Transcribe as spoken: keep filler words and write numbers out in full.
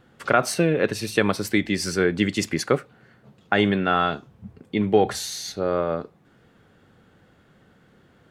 Вкратце, эта система состоит из девяти списков, а именно inbox,